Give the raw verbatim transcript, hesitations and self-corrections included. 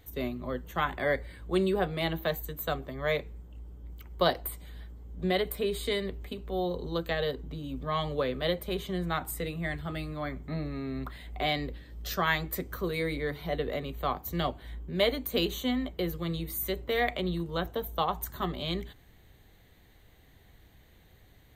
or try, or when you have manifested something, right? But meditation, people look at it the wrong way. Meditation is not sitting here and humming and going, mm, and trying to clear your head of any thoughts. No, meditation is when you sit there and you let the thoughts come in.